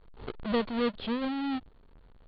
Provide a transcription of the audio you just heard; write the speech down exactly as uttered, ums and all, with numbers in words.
that we're chewing